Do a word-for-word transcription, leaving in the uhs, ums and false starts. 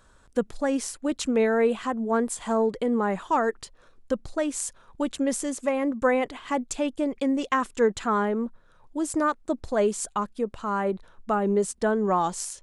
The place which Mary had once held in my heart, the place which Missus Van Brandt had taken in the aftertime, was not the place occupied by Miss Dunross.